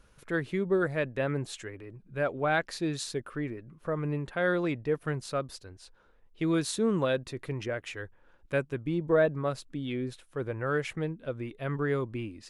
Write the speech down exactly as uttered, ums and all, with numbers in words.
After Huber had demonstrated that wax is secreted from an entirely different substance, he was soon led to conjecture that the bee bread must be used for the nourishment of the embryo bees,